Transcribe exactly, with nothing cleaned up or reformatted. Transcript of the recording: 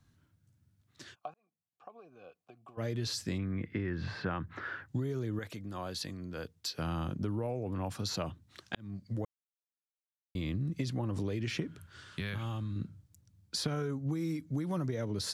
I think probably the, the greatest thing is um, really recognising that uh, the role of an officer and what in is one of leadership. Yeah. Um, so we we want to be able to